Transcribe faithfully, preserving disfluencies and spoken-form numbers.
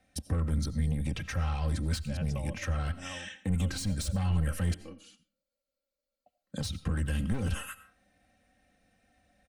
bourbons that mean you get to try, all these whiskeys That's mean you get to try, now, and you get to see the smile on your face. This is pretty dang good.